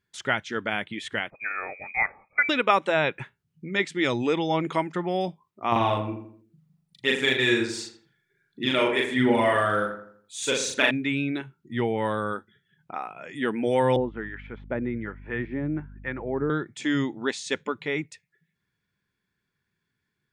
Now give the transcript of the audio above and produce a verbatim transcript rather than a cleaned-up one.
scratch your back, you scratch. Something about that makes me a little uncomfortable. Um, if it is, you know, if you are suspending your uh, your morals or you're suspending your vision in order to reciprocate